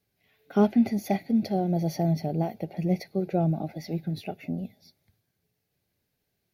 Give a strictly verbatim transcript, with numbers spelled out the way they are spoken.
Carpenter's second term as a senator lacked the political drama of his Reconstruction years.